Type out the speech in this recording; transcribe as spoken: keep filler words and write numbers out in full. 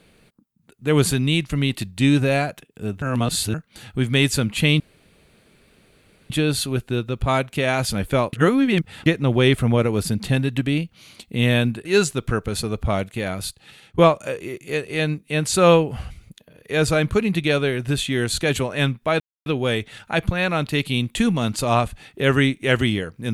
there was a need for me to do that. We've made some changes with the, the podcast, and I felt we'd be getting away from what it was intended to be and is the purpose of the podcast. Well, and and so as I'm putting together this year's schedule, and by the way, I plan on taking two months off every every year. In